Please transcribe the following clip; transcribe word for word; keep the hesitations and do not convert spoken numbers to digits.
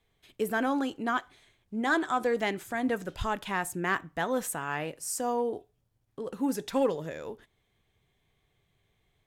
is not only not none other than friend of the podcast, Matt Bellassai, so who's a total who.